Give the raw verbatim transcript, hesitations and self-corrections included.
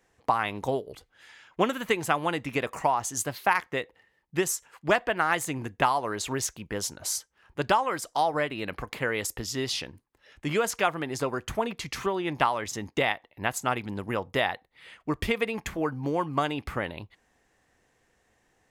buying gold. One of the things I wanted to get across is the fact that this weaponizing the dollar is risky business. The dollar is already in a precarious position. The U S government is over twenty-two trillion dollars in debt, and that's not even the real debt. We're pivoting toward more money printing.